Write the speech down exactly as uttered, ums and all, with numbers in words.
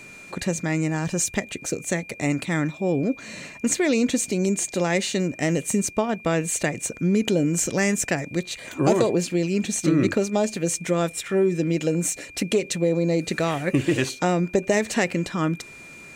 Tasmanian artists Patrick Zutzak and Karen Hall. It's a really interesting installation, and it's inspired by the state's Midlands landscape, which right. I thought was really interesting mm. because most of us drive through the Midlands to get to where we need to go. Yes. Um, but they've taken time to